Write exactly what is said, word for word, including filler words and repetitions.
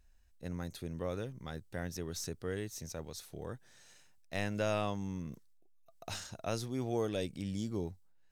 and my twin brother. My parents, they were separated since I was four. And um, as we were like illegal,